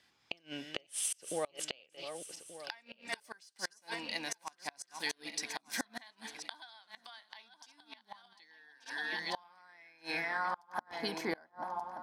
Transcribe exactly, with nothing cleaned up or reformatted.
in this world state. I'm the first person in this podcast, clearly, to come from men. Uh, but I do wonder why patriarchy